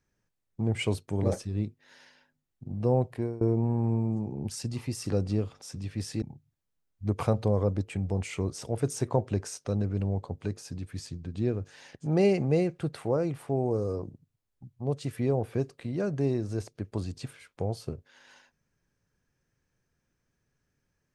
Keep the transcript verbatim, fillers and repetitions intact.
Même chose pour la Ouais. série. Donc, euh, c'est difficile à dire, c'est difficile. Le printemps arabe est une bonne chose. En fait, c'est complexe, c'est un événement complexe, c'est difficile de dire. Mais, mais toutefois, il faut euh, notifier en fait qu'il y a des aspects positifs, je pense.